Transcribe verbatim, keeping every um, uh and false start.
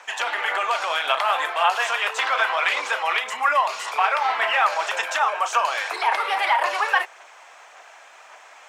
Yo que pico loco en la radio, ¿vale? Soy el chico de Molins, de Molins Moulons. Varón me llamo, yo te llamo, soy la rubia de la radio, voy marcando.